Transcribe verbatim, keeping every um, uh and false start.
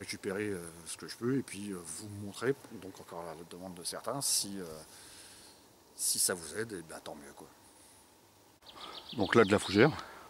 récupérer euh, ce que je peux et puis euh, vous montrer, donc encore à la demande de certains, si, euh, si ça vous aide, et bien tant mieux quoi. Donc là de la fougère,